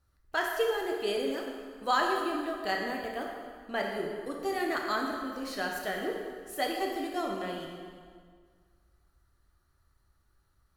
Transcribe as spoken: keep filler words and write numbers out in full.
పశ్చిమాన కేరళ, వాయవ్యంలో కర్ణాటక మరియు ఉత్తరాన ఆంధ్రప్రదేశ్ రాష్ట్రాలు సరిహద్దులుగా ఉన్నాయి.